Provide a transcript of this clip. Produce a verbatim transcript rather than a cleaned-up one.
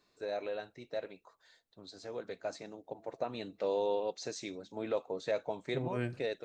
de darle el antitérmico. Entonces se vuelve casi en un comportamiento obsesivo, es muy loco. O sea, confirmo Uy. que